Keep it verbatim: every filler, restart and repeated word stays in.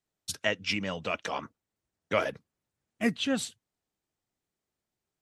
at gmail dot com. Go ahead. It just,